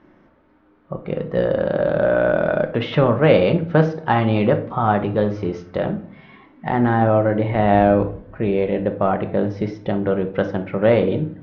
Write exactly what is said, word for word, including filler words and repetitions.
Okay, the to show rain, first I need a particle system, and I already have created the particle system to represent rain.